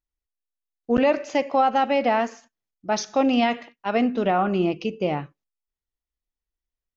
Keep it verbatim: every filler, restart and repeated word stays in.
Ulertzekoa da, beraz, Baskoniak abentura honi ekitea.